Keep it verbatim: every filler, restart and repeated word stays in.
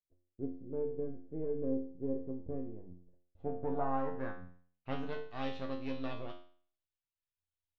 which made them fearless their companions should belie them. Hazrat Aisha radiallahu